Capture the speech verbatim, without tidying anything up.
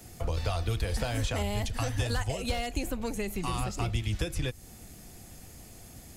Bă, da, du-te, stai așa. Deci, a dezvolta... I-ai atins un punct sensibil, a, să știi. Abilitățile